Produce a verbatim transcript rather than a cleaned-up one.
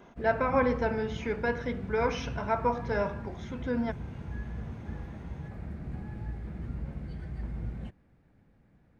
La parole est à Monsieur Patrick Bloch, rapporteur, pour soutenir